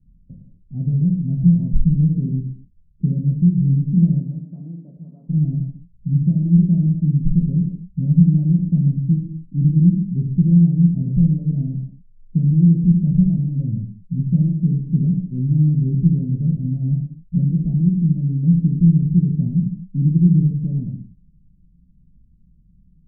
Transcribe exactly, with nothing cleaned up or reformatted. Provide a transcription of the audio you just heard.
അതോടെ മറ്റു ഓപ്ഷനുകൾ തേടി കേരളത്തിൽ ജനിച്ചു വളർന്ന തമിഴ് കഥാപാത്രമാണ്. വിശാലിന്റെ കാര്യം സൂചിപ്പിച്ചപ്പോൾ മോഹൻലാലും സമ്മതിച്ചു. ഇരുവരും വ്യക്തിപരമായും അടുപ്പമുള്ളവരാണ്. ചെന്നൈയിലെത്തി കഥ പറഞ്ഞുടനെ വിശാൽ ചോദിച്ചത് എന്നാണ് ഡേറ്റ് വേണ്ടത് എന്നാണ്. രണ്ട് തമിഴ് സിനിമകളുടെ ഷൂട്ടിംഗ് നിർത്തിവെച്ചാണ് ഇരുപത് ദിവസത്തോളം